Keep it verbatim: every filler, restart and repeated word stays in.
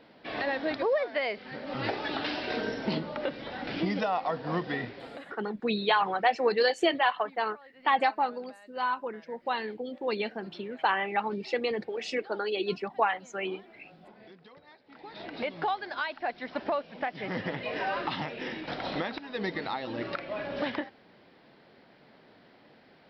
Who is this? He's uh, our groupie. 可能不一样了，但是我觉得现在好像大家换公司啊，或者说换工作也很频繁，然后你身边的同事可能也一直换，所以。It's called an eye touch. You're supposed to touch it. Imagine if they make an eye lick.